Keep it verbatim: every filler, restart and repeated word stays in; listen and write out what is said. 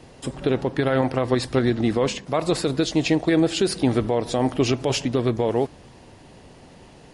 które popierają Prawo i Sprawiedliwość. Bardzo serdecznie dziękujemy wszystkim wyborcom, którzy poszli do wyboru.